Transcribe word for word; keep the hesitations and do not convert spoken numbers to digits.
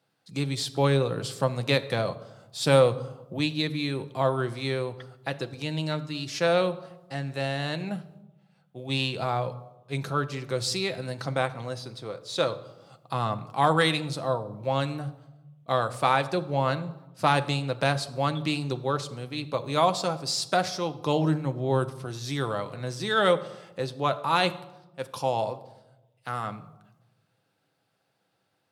to give you spoilers from the get-go. So we give you our review at the beginning of the show, and then we uh, encourage you to go see it and then come back and listen to it. So um, our ratings are one, are five to one, five being the best, one being the worst movie. But we also have a special golden award for zero, and a zero is what I have called um,